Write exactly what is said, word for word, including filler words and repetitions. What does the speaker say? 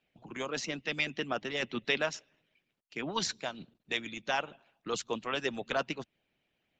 ocurrió recientemente en materia de tutelas que buscan debilitar los controles democráticos